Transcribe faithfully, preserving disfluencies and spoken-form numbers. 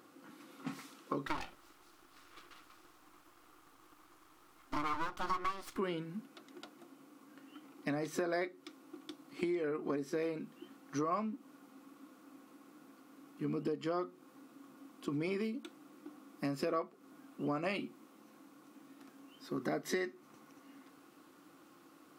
Okay. When I go to the main screen and I select here what is saying drum, you move the jog to MIDI and set up one A. So that's it.